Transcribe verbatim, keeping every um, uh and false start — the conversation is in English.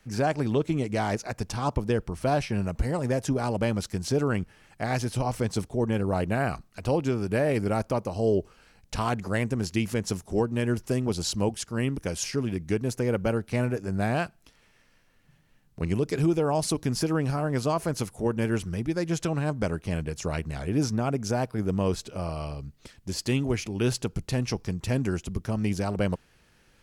exactly looking at guys at the top of their profession, and apparently that's who Alabama's considering as its offensive coordinator right now. I told you the other day that I thought the whole Todd Grantham as defensive coordinator thing was a smokescreen because surely to goodness they had a better candidate than that. When you look at who they're also considering hiring as offensive coordinators, maybe they just don't have better candidates right now. It is not exactly the most uh, distinguished list of potential contenders to become these Alabama.